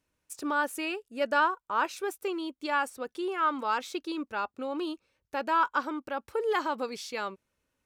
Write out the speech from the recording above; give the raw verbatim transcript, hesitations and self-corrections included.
August मासे यदा आश्वस्तिनीत्या स्वकीयां वार्षिकीं प्राप्नोमि तदा अहं प्रफुल्लः भविष्यामि।